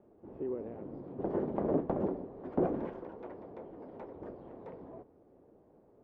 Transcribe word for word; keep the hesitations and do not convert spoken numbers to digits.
See what happens.